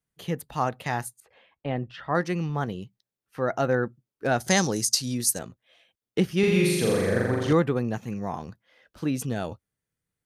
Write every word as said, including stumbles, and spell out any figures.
kids' podcasts and charging money for other, uh, families to use them. If you use Storyr, you're doing nothing wrong. Please know.